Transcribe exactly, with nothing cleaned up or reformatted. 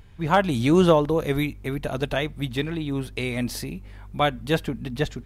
we hardly use, although every every other type we generally use A and C, but just to just to